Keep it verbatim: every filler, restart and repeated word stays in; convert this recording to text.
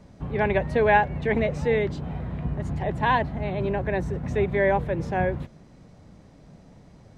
You've only got two out during that surge. It's, it's hard, and you're not going to succeed very often. So